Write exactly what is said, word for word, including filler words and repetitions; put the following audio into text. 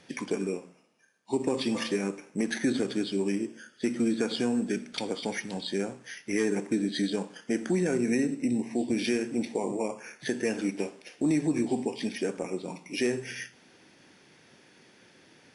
tout à l'heure. Reporting fiable, maîtrise de la trésorerie, sécurisation des transactions financières et aide à la prise de décision. Mais pour y arriver, il nous faut que j'ai, il faut avoir certains résultats. Au niveau du reporting fiable, par exemple, j'ai